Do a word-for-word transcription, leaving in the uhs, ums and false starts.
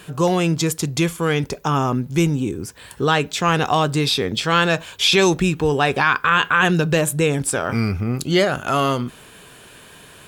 going just to different um, venues, like trying to audition, trying to show people like I, I, I'm the best dancer. Mm-hmm. Yeah. Um,